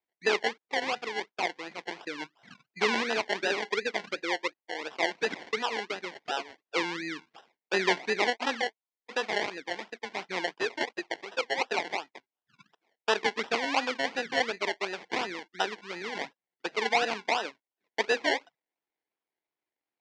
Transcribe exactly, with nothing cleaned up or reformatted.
de lo que él quería proyectar con esa canción, de un género complejo, crítica competitiva por pobres, a usted sumamente arriesgado, en, en los digamos más de tamaño, como esta canción, lo que es cortita, pues se ponga que la aguanta, porque quizá en un momento se entienden, pero con el extraño, no hay luz ninguna, esto no va a adelantar, porque eso